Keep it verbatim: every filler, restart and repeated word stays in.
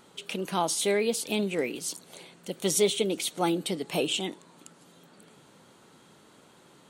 can cause serious injuries, the physician explained to the patient.